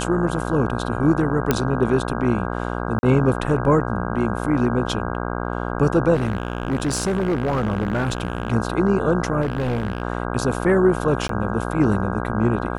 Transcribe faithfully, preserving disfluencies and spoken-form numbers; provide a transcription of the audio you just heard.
amongst rumors afloat as to who their representative is to be, the name of Ted Barton being freely mentioned. But the betting, which is seven to one on the master against any untried man, is a fair reflection of the feeling of the community.